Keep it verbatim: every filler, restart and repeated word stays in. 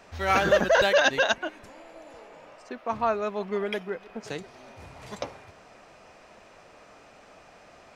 For high level technique. Super high level gorilla grip pussy.